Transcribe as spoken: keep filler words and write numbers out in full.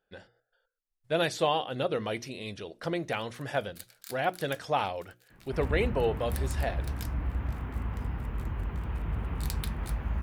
Then I saw another mighty angel coming down from heaven, wrapped in a cloud, with a rainbow above his head.